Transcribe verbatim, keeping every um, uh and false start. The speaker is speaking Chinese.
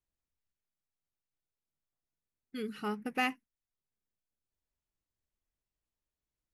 嗯，好，拜拜。